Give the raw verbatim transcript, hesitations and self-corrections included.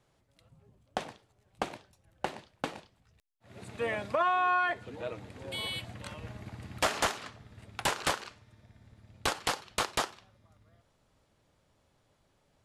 Stand by!